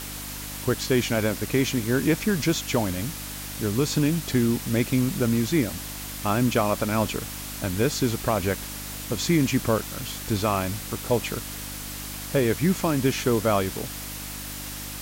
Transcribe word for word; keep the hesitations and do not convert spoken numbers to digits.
Quick station identification here. If you're just joining, you're listening to Making the Museum. I'm Jonathan Alger, and this is a project of C and G Partners, Design for Culture. Hey, if you find this show valuable,